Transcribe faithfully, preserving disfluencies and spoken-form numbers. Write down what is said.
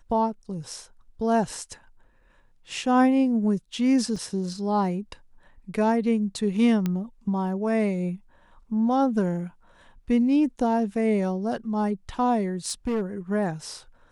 spotless, blessed, shining with Jesus' light, guiding to him my way. Mother, beneath thy veil let my tired spirit rest,